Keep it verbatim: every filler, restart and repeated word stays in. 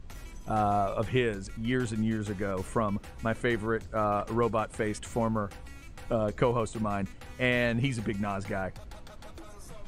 uh, of his years and years ago from my favorite uh, robot-faced former uh, co-host of mine, and he's a big Nas guy.